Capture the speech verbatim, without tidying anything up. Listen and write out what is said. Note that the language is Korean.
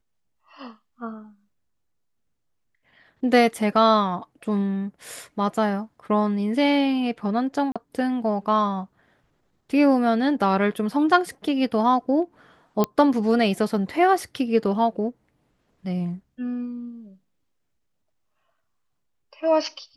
아, 근데 제가 좀, 맞아요. 그런 인생의 변환점 같은 거가 어떻게 보면은 나를 좀 성장시키기도 하고, 어떤 부분에 있어서는 퇴화시키기도 하고, 네. 음, 퇴화시키기.